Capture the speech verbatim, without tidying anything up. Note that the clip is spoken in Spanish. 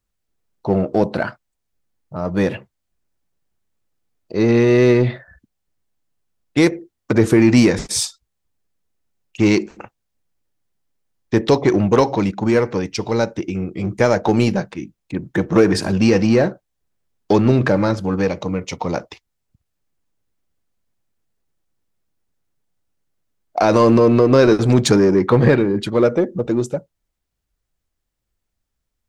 con otra. A ver. Eh, ¿qué preferirías? ¿Que te toque un brócoli cubierto de chocolate en, en cada comida que, que, que pruebes al día a día, o nunca más volver a comer chocolate? Ah, no, no, no, no eres mucho de, de comer el chocolate, ¿no te gusta?